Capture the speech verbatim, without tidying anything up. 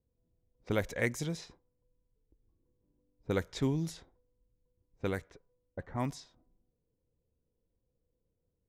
Select Exodus. Select Tools. Select Accounts.